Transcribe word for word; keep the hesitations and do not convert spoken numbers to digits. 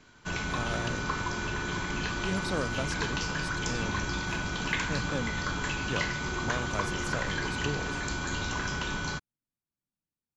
Uh, he has our vested interest in, in, you know, monetizing and selling those tools.